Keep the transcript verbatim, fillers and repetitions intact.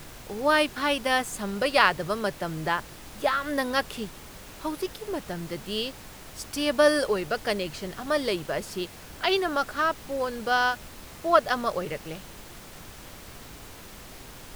ꯋꯥꯏ-ꯐꯥꯏꯗ ꯁꯝꯕ ꯌꯥꯗꯕ ꯃꯇꯝꯗ ꯌꯥꯝꯅ ꯉꯛꯈꯤ꯫ ꯍꯧꯖꯤꯛꯀꯤ ꯃꯇꯝꯗꯗꯤ ꯁ꯭ꯇꯦꯕꯜ ꯑꯣꯏꯕ ꯀꯅꯦꯛꯁꯟ ꯑꯃ ꯂꯩꯕ ꯑꯁꯤ ꯑꯩꯅ ꯃꯈꯥ ꯄꯣꯟꯕ ꯄꯣꯠ ꯑꯃ ꯑꯣꯏꯔꯛꯂꯦ꯫